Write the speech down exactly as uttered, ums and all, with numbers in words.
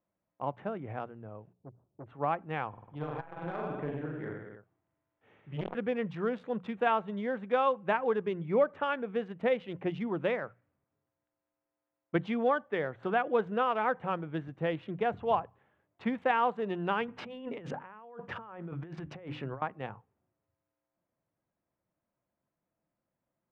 I'll tell you how to know. It's right now. You know how to know? Because you're here. If you would have been in Jerusalem two thousand years ago, that would have been your time of visitation because you were there. But you weren't there, so that was not our time of visitation. Guess what? two thousand nineteen is our time of visitation right now.